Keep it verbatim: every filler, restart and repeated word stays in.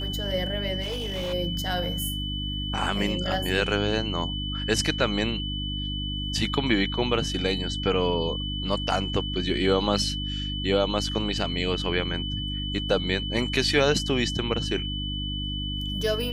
mucho de R B D y de Chávez. Ah, a mí, en a mí de R B D no. Es que también sí conviví con brasileños, pero no tanto, pues yo iba más, iba más con mis amigos, obviamente. Y también, ¿en qué ciudad estuviste en Brasil? Yo viví